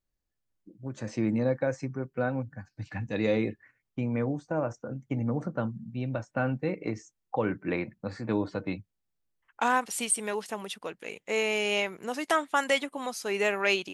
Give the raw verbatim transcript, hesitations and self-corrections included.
Pucha, si viniera acá siempre plan, me enca- me encantaría ir. Quien me gusta bastante, quien me gusta también bastante es Coldplay. No sé si te gusta a ti. Ah, sí, sí, me gusta mucho Coldplay. Eh, no soy tan fan de ellos como soy de Radio.